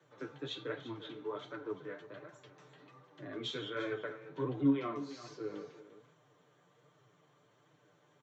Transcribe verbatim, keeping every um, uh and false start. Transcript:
wtedy też brać może nie było aż tak dobry jak teraz. Myślę, że tak porównując